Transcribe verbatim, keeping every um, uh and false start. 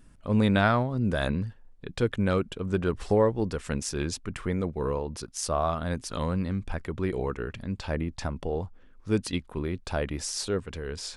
Only now and then it took note of the deplorable differences between the worlds it saw and its own impeccably ordered and tidy temple with its equally tidy servitors.